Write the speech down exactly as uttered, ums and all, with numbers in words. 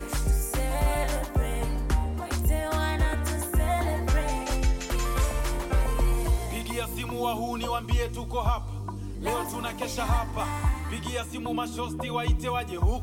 Pigia simu wahuni waambie tuko hapa. Leo tunakesha hapa. Pigia simu mashosti waite waje huku.